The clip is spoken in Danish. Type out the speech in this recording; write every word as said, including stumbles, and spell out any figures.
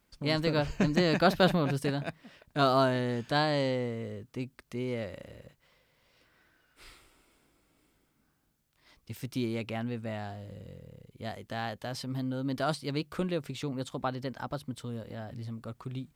Ja, det er godt. Jamen, det er et godt spørgsmål, du stiller. Og, og øh, der øh, det, det er... Øh, det er fordi, jeg gerne vil være... Øh, ja, der, der er simpelthen noget... Men der er også, jeg vil ikke kun lave fiktion. Jeg tror bare, det er den arbejdsmetode, jeg, jeg ligesom godt kunne lide.